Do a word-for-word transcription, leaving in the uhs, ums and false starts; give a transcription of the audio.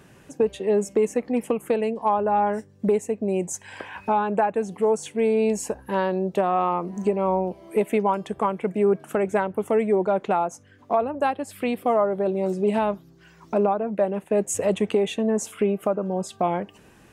which is basically fulfilling all our basic needs, uh, and that is groceries, and uh, you know, if we want to contribute, for example, for a yoga class, all of that is free for Aurovilians. We have a lot of benefits. Education is free for the most part.